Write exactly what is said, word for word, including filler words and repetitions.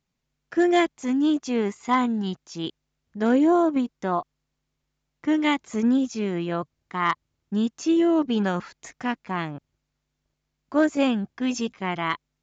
くがつにじゅうさんにち土曜日とくがつにじゅうよっか日曜日のふつかかん、午前くじから